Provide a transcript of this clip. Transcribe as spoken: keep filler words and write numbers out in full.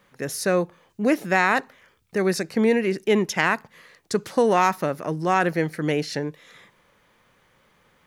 this. So with that, there was a community intact to pull off of a lot of information.